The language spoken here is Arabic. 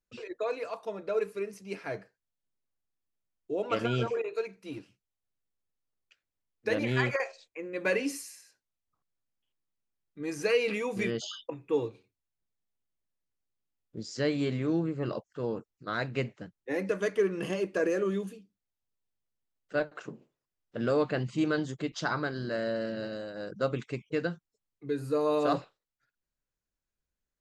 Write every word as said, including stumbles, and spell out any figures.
الايطالي اقوى من الدوري الفرنسي، دي حاجه، وهم خدوا جميل. الدوري الايطالي كتير. تاني جميل. حاجه ان باريس مش زي اليوفي في ماشي. الابطال. مش زي اليوفي في الأبطال، معاك جدا. يعني انت فاكر النهائي بتاع ريال ويوفي؟ فاكره، اللي هو كان فيه مانزوكيتش عمل آه، دبل كيك كده. بالظبط. صح.